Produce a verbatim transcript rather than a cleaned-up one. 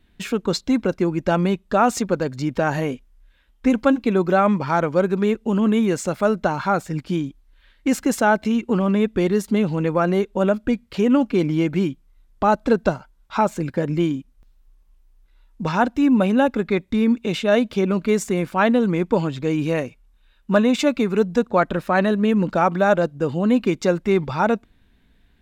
विश्व कुश्ती प्रतियोगिता में कांस्य पदक जीता है। तिरपन किलोग्राम भार वर्ग में उन्होंने यह सफलता हासिल की। इसके साथ ही उन्होंने पेरिस में होने वाले ओलंपिक खेलों के लिए भी पात्रता हासिल कर ली। भारतीय महिला क्रिकेट टीम एशियाई खेलों के सेमीफाइनल में पहुंच गई है। मलेशिया के विरुद्ध क्वार्टर फाइनल में मुकाबला रद्द होने के चलते भारत